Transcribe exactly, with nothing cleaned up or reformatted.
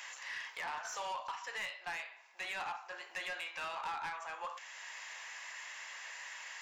Yeah, so after that, like the year after the year later, I, I was like work